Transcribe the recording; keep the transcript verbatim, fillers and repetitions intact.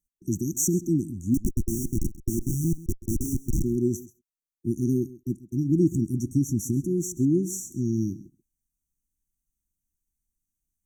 Is that something that you can add to the program? Other, like, what do you think, education centers, schools? Uh,